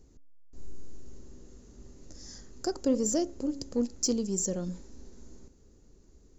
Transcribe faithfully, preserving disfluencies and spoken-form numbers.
как привязать пульт пульт телевизора